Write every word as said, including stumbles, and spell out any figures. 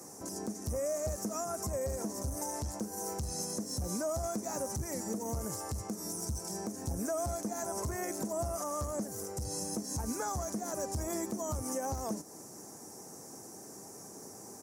Heads or tails. I know I got a big one. I know I got a big one. I know I got a big one, y'all.